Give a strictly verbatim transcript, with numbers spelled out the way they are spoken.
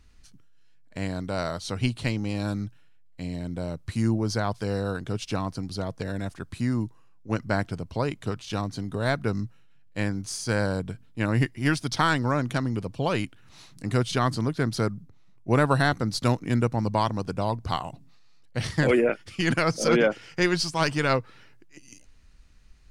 And uh, so he came in, and uh, Pugh was out there, and Coach Johnson was out there. And after Pugh went back to the plate, Coach Johnson grabbed him and said, you know, here's the tying run coming to the plate. And Coach Johnson looked at him and said, whatever happens, don't end up on the bottom of the dog pile. And, oh, yeah. You know, so oh, yeah. It was just like, you know,